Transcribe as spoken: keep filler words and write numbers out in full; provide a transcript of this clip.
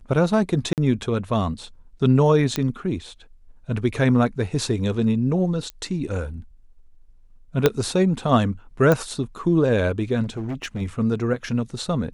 But as I continued to advance, the noise increased, and became like the hissing of an enormous tea-urn. And at the same time breaths of cool air began to reach me from the direction of the summit.